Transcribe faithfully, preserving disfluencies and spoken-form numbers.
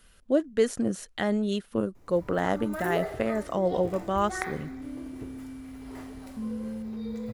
What business an ye for go blabbing thy affairs all over Bosley?